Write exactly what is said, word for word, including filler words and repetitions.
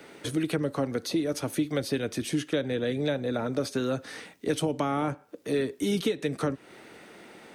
Selvfølgelig kan man konvertere trafik, man sender til Tyskland eller England eller andre steder. Jeg tror bare øh, ikke, at den kon-